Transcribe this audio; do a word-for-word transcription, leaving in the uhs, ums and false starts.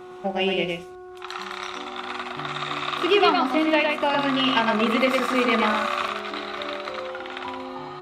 方がいいです。次はもう洗剤使わずにあの水ですすいでます。